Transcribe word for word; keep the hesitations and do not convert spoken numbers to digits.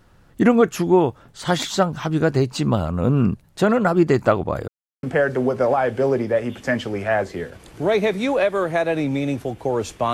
이런 거 주고 사실상 합의가 됐지만은 저는 합의됐다고 봐요. Compared to with the liability that he potentially has here. Ray, have you ever had any meaningful correspondence